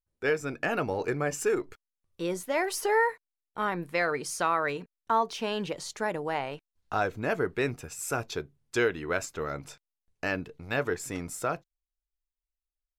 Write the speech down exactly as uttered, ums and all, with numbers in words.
There's an animal in my soup. Is there, sir? I'm very sorry. I'll change it straight away. I've never been to such a dirty restaurant and never seen such